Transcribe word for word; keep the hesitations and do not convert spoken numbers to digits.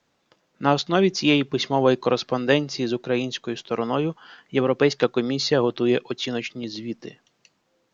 На основі цієї письмової кореспонденції з українською стороною Європейська комісія готує оціночні звіти.